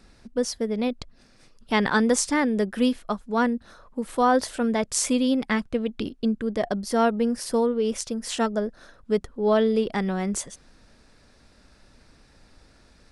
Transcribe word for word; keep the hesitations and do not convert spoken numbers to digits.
purpose within it, can understand the grief of one who falls from that serene activity into the absorbing, soul-wasting struggle with worldly annoyances.